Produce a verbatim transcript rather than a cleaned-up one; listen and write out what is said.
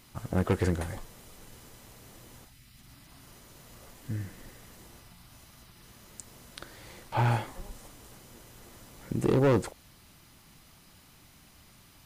나는 그렇게 생각해. 음. 아, 근데 이거